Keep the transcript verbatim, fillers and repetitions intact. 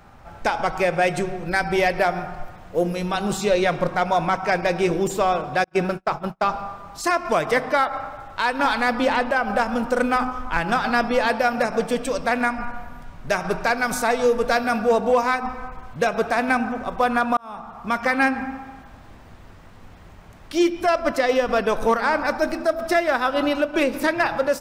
tak pakai baju. Nabi Adam, umi manusia yang pertama makan daging rusa, daging mentah-mentah. Siapa cakap anak Nabi Adam dah menternak, anak Nabi Adam dah bercucuk tanam, dah bertanam sayur, bertanam buah-buahan, dah bertanam apa nama makanan? Kita percaya pada Quran atau kita percaya hari ini lebih sangat pada